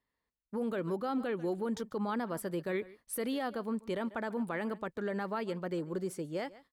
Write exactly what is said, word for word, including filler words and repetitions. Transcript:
உங்கள் முகாம்கள் ஒவ்வொன்றுக்குமான வசதிகள் சரியாகவும் திறம்படவும் வழங்கப்பட்டுள்ளனவா என்பதை உறுதிசெய்ய